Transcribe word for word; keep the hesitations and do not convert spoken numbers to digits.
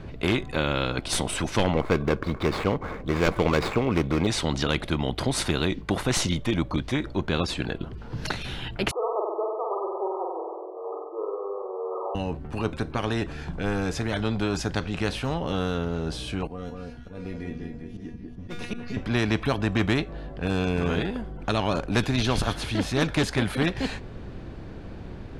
et euh, qui sont sous forme en fait d'applications. Les informations, les données sont directement transférées pour faciliter le côté opérationnel. On pourrait peut-être parler, euh, Samir Alnoun, de cette application euh, sur euh, les, les, les, les, les pleurs des bébés. Euh, oui. Alors, l'intelligence artificielle, qu'est-ce qu'elle fait ?